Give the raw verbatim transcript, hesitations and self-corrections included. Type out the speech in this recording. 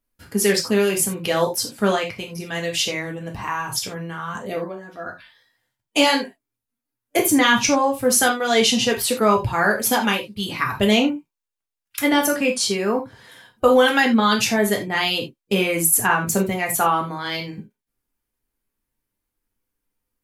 because there's clearly some guilt for like things you might have shared in the past or not or whatever. And it's natural for some relationships to grow apart. So that might be happening. And that's okay too. But one of my mantras at night is um, something I saw online.